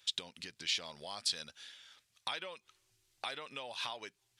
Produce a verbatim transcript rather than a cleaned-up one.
don't get Deshaun Watson. I don't I don't know how it